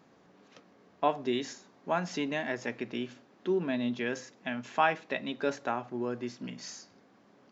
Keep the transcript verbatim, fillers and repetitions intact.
Of these, one senior executive, two managers and five technical staff were dismissed.